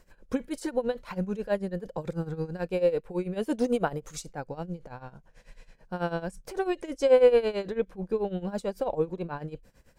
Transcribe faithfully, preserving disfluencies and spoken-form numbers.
불빛을 보면 달무리 가지는 듯 어른어른하게 보이면서 눈이 많이 부시다고 합니다. 아, 스테로이드제를 복용하셔서 얼굴이 많이